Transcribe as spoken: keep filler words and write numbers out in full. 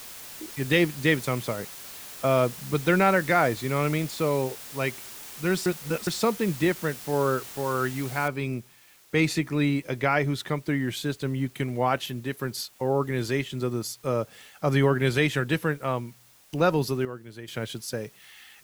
Yeah, Dave, Davidson, I'm sorry. Uh, but they're not our guys, you know what I mean? So, like, there's there's something different for for you having basically a guy who's come through your system you can watch in different organizations of this uh, of the organization, or different um, levels of the organization, I should say.